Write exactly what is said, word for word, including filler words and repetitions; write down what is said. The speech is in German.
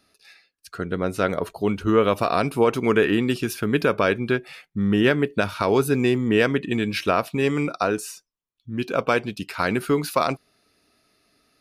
jetzt könnte man sagen, aufgrund höherer Verantwortung oder Ähnliches für Mitarbeitende mehr mit nach Hause nehmen, mehr mit in den Schlaf nehmen als Mitarbeitende, die keine Führungsverantwortung